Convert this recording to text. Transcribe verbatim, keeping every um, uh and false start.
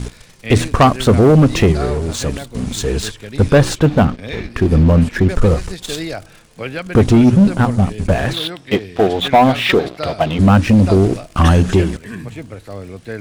is perhaps of all material substances the best adapted to the monetary purpose. But even at that best, it falls far short of an imaginable ideal.